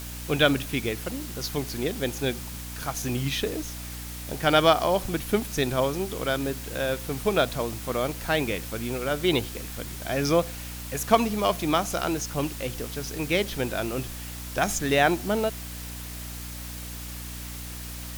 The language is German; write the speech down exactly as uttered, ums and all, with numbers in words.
und damit viel Geld verdienen. Das funktioniert, wenn es eine krasse Nische ist. Man kann aber auch mit fünfzehntausend oder mit äh, fünfhunderttausend Followern kein Geld verdienen oder wenig Geld verdienen. Also es kommt nicht immer auf die Masse an, es kommt echt auf das Engagement an und das lernt man natürlich.